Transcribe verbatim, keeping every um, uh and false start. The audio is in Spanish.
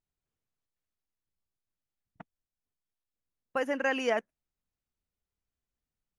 Pues en realidad